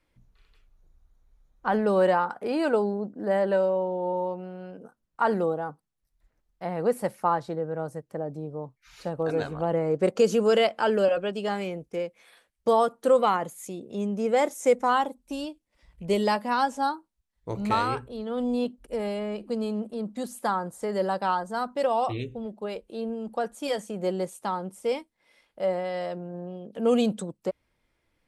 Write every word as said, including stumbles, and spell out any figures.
Allora, io lo, le- lo- mm, allora, eh, questo è facile però se te la dico, cioè E cosa beh, ci ma farei, perché ci vorrei, allora, praticamente può trovarsi in diverse parti della casa, ok, ma in ogni, eh, quindi in, in più stanze della casa, però sì, comunque in qualsiasi delle stanze, ehm, non in tutte.